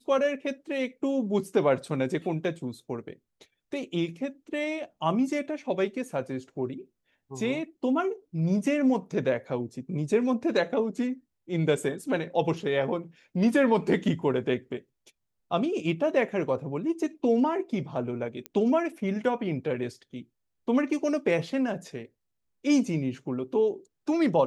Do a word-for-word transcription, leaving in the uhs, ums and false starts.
করার ক্ষেত্রে একটু বুঝতে পারছো না যে কোনটা চুজ করবে। তো এই ক্ষেত্রে আমি যেটা সবাইকে সাজেস্ট করি যে তোমার নিজের মধ্যে দেখা উচিত। নিজের মধ্যে দেখা উচিত ইন দ্য সেন্স মানে অবশ্যই এখন নিজের মধ্যে কি করে দেখবে, আমি এটা দেখার কথা বলি যে তোমার কি ভালো লাগে, তোমার ফিল্ড অফ ইন্টারেস্ট কি, তোমার কি কোনো প্যাশন আছে, এই জিনিসগুলো তো তুমি বলো।